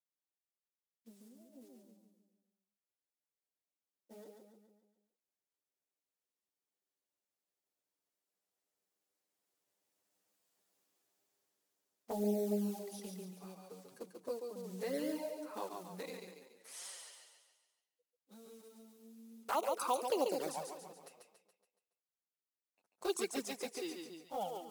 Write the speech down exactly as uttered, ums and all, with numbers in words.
음. 네. 어 긴 바로 끝부분인데 가운데. 음 나는 가운데가 더 맛있을 것 같아. 그치, 그치, 그치. 어.